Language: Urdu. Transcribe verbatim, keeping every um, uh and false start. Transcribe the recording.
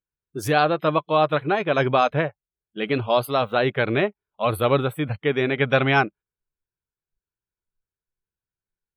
زیادہ توقعات رکھنا ایک الگ بات ہے، لیکن حوصلہ افزائی کرنے اور زبردستی دھکے دینے کے درمیان